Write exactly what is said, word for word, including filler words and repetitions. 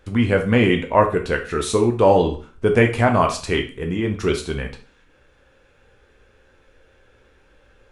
We have made architecture so dull that they cannot take any interest in it.